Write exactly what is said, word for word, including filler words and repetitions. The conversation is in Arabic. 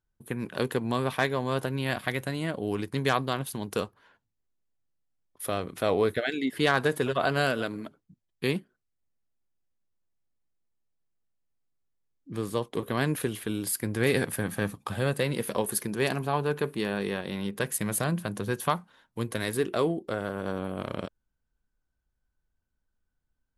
ممكن اركب مرة حاجة ومرة تانية حاجة تانية، والاتنين بيعدوا على نفس المنطقة. ف... ف... وكمان لي في عادات اللي هو انا لما ايه. بالظبط. وكمان في ال... في الاسكندريه في... في... في القاهره تاني، في... او في اسكندريه انا متعود اركب يا... يا يعني تاكسي مثلا، فانت بتدفع وانت نازل، او آه...